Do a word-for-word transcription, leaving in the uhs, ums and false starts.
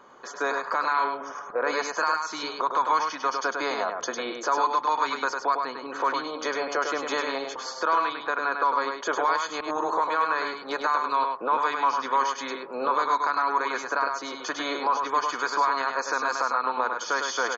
z kanałów rejestracji gotowości do szczepienia, czyli całodobowej i bezpłatnej infolinii dziewięć osiem dziewięć, strony internetowej, czy właśnie uruchomionej niedawno nowej możliwości, nowego kanału rejestracji, czyli możliwości wysłania es em es a na numer sześć sześć